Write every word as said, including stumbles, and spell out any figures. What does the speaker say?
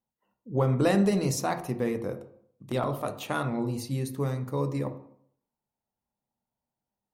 When blending is activated, the alpha channel is used to encode the